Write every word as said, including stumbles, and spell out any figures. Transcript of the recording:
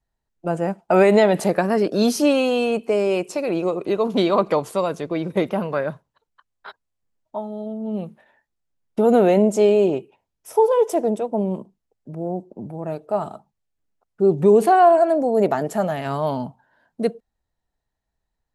맞아요. 아, 왜냐면 제가 사실 이 시대의 책을 읽어, 읽어본 게 이거밖에 없어가지고 이거 얘기한 거예요. 어, 저는 왠지 소설책은 조금, 뭐, 뭐랄까, 그 묘사하는 부분이 많잖아요. 근데